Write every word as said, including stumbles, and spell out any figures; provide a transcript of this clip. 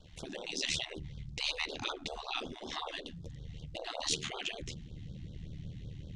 for the musician David Abdullah Muhammad. And on this project,